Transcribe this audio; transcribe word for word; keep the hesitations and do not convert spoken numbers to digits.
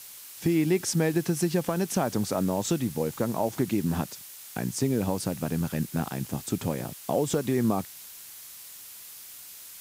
Felix meldete sich auf eine Zeitungsannonce, die Wolfgang aufgegeben hat. Ein Singlehaushalt war dem Rentner einfach zu teuer. Außerdem mag